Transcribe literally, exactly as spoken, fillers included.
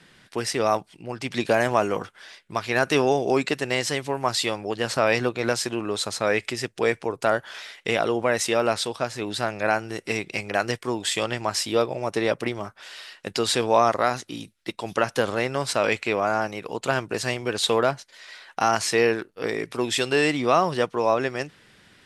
pues se va a multiplicar en valor. Imagínate vos hoy que tenés esa información, vos ya sabés lo que es la celulosa, sabés que se puede exportar, eh, algo parecido a la soja, se usa en grandes, eh, en grandes producciones masivas como materia prima. Entonces vos agarrás y te compras terreno, sabés que van a venir otras empresas inversoras a hacer eh, producción de derivados ya probablemente.